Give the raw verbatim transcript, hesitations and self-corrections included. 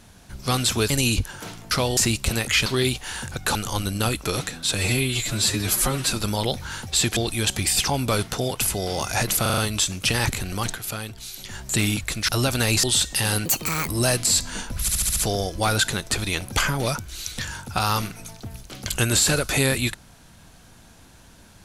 runs with any Control C connection three icon on the notebook. So here you can see the front of the model, support U S B combo port for headphones and jack and microphone, the eleven A and L E Ds for wireless connectivity and power. Um, in the setup here, you